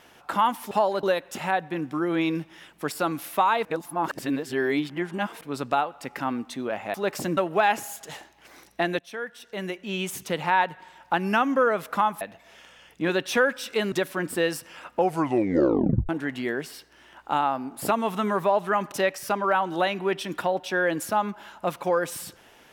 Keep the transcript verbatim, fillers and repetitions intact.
Conflict had been brewing for some five months in this area. It was about to come to a head. Conflicts in the West and the church in the East had had a number of conflicts. You know, the church in differences over the hundred years. Um, some of them revolved around politics, some around language and culture, and some, of course,